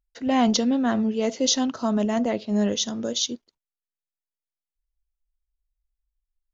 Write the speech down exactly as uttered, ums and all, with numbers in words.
طول انجام ماموریتشان کاملا در کنارشان باشید.